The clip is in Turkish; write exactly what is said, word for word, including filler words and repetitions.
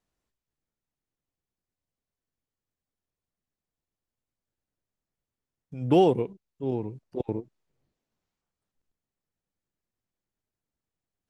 Doğru, doğru, doğru.